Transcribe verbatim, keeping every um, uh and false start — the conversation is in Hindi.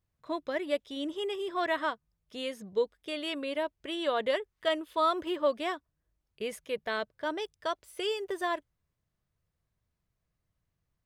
आँखों पर यकीन ही नहीं हो रहा कि इस बुक के लिए मेरा प्री ऑर्डर कन्फर्म भी हो गया। इस किताब का मैं कब से इंतज़ार